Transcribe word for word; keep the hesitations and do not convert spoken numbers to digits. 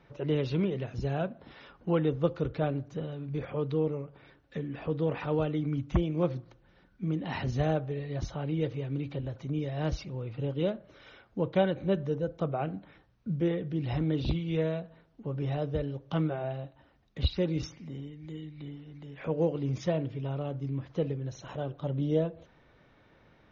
عليها جميع الأحزاب. وللذكر كانت بحضور الحضور حوالي مئتين وفد من أحزاب يسارية في أمريكا اللاتينية آسيا وإفريقيا، وكانت نددت طبعا بالهمجية وبهذا القمع الشرس لحقوق الإنسان في الأراضي المحتلة من الصحراء الغربية.